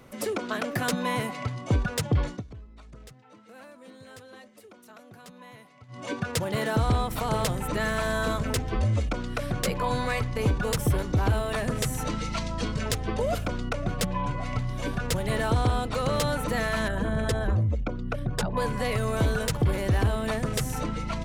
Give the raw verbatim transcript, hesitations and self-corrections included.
I'm coming. When it all falls down, they gon' write their books about us. Woo! When it all goes down, how would they run? Look without us.